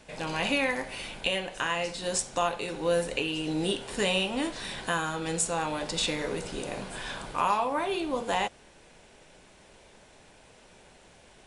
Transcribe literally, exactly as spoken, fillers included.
on my hair, and I just thought it was a neat thing, um, and so I wanted to share it with you. Alrighty, well that